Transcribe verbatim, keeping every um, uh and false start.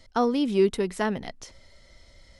I'll leave you to examine it.